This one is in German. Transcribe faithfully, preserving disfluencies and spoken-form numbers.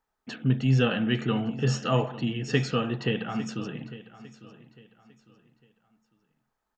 Mit dieser Entwicklung ist auch die Sexualität anzusehen.